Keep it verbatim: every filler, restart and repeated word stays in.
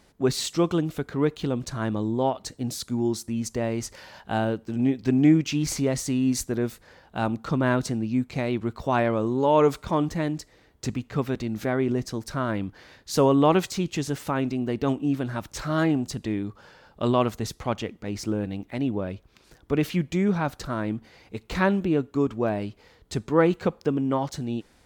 We're struggling for curriculum time a lot in schools these days. Uh, the new, the new G C S Es that have um, come out in the U K require a lot of content to be covered in very little time. So a lot of teachers are finding they don't even have time to do a lot of this project-based learning anyway. But if you do have time, it can be a good way to break up the monotony